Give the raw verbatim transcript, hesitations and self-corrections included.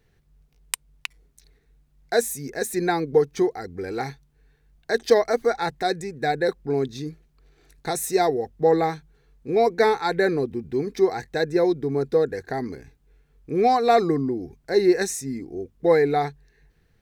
Esi esi nam gbɔ tso agble la, etsɔ eƒe atadi da ɖe kplɔ̃ dzi. Kasia wòkpɔ la, ŋɔ gã aɖe nɔ dodom tso atadiawo dometɔ ɖeka me. Ŋɔ la lolo eye esi wòkpɔe la,